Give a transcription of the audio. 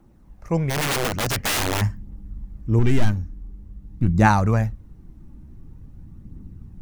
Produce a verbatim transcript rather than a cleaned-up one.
พรุ่งนี้เราหยุดราชการนะรู้หรือยังหยุดยาวด้วย